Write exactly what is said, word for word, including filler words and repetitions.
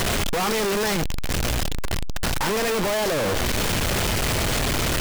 സ്വാമി നിന്നെ അങ്ങനെ പോയാലോ?